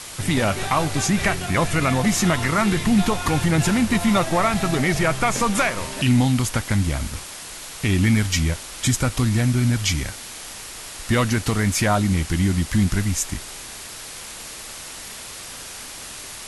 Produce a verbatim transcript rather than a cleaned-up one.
Fiat Autosica ti offre la nuovissima Grande Punto con finanziamenti fino a quarantadue mesi a tasso zero. Il mondo sta cambiando e l'energia ci sta togliendo energia. Piogge torrenziali nei periodi più imprevisti.